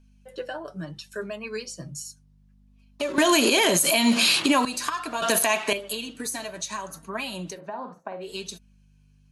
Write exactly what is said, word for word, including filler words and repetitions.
development for many reasons. It really is. And, you know, we talk about the fact that eighty percent of a child's brain develops by the age of